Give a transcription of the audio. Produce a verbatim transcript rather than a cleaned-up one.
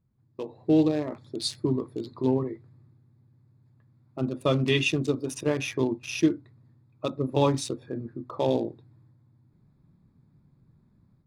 The whole earth is full of his glory. And the foundations of the threshold shook at the voice of him who called.